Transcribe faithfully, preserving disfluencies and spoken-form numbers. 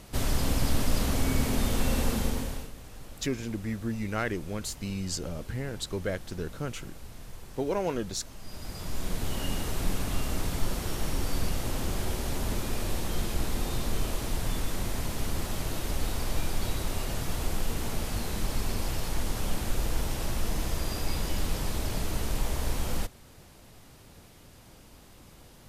children to be reunited once these uh, parents go back to their country. But what I want to discuss